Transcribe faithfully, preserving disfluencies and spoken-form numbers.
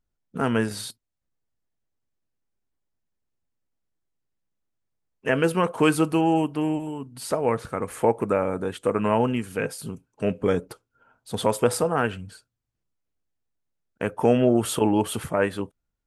Ah, mas é a mesma coisa do, do, do Star Wars, cara. O foco da, da história não é o universo completo. São só os personagens. É como o Soluço faz o